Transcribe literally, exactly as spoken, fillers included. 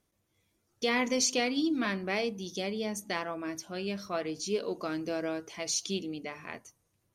گردشگری منبع دیگری از درآمدهای خارجی اوگاندا را تشکیل میدهد.